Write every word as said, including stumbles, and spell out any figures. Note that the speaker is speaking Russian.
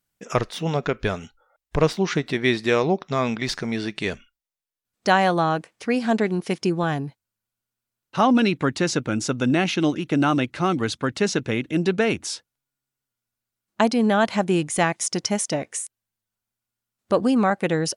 Арцуна Копян. Прослушайте весь диалог на английском языке. Dialogue three fifty-one. How many participants of the National Economic Congress participate in debates? I do not have the exact statistics. But we marketers